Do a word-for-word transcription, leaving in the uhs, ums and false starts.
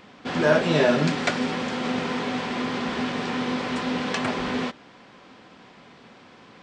that in.